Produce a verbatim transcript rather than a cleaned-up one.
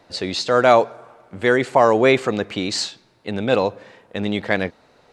So you start out very far away from the piece in the middle, and then you kind of